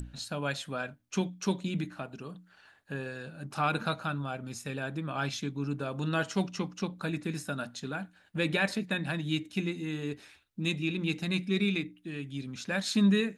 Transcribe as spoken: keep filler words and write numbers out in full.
Savaş var. Çok çok iyi bir kadro. Ee, Tarık Akan var mesela, değil mi? Ayşe Guruda. Bunlar çok çok çok kaliteli sanatçılar ve gerçekten hani yetkili, e, ne diyelim, yetenekleriyle e, girmişler. Şimdi